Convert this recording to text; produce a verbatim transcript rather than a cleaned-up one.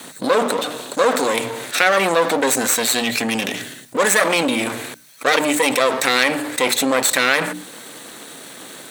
Local. Locally, highlighting local businesses in your community. What does that mean to you? A lot of you think, oh, time takes too much time.